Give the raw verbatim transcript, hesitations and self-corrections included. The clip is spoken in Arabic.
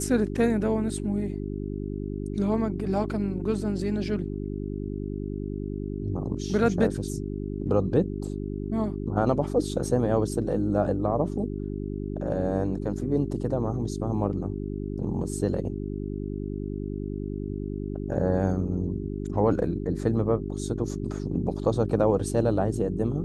الممثل التاني ده اسمه ايه؟ اللي هو مج... اللي هو كان جوز انجلينا جولي. لا مش براد مش عارف بيت. اسم. براد بيت. اه انا بحفظش اسامي قوي، بس اللي, اللي اللي اعرفه آه، ان كان في بنت كده معاهم اسمها مارلا، الممثلة يعني. آم، هو ال- ال- الفيلم بقى قصته في في مختصر كده، او الرسالة اللي عايز يقدمها